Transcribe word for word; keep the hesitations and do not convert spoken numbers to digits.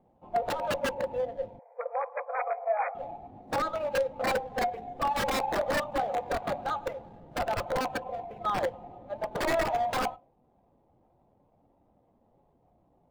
And one of the community with lots of other characters. Family of Israel that is sold off the whole way, hooked up with nothing, so that a profit can be made. And the poor end up